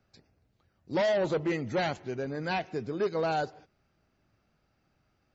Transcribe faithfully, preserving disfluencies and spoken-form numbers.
Laws are being drafted and enacted to legalize